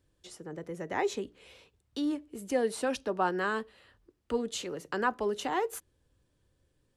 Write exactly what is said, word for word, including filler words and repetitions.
над этой задачей и сделать все, чтобы она получилась. Она получается,